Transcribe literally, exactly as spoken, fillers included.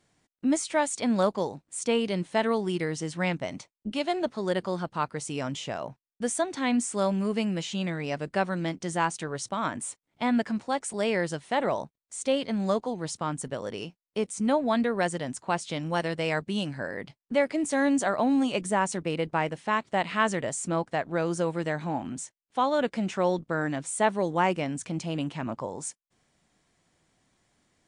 Mistrust in local, state, and federal leaders is rampant. Given the political hypocrisy on show, the sometimes slow-moving machinery of a government disaster response, and the complex layers of federal, state, and local responsibility, it's no wonder residents question whether they are being heard. Their concerns are only exacerbated by the fact that hazardous smoke that rose over their homes followed a controlled burn of several wagons containing chemicals.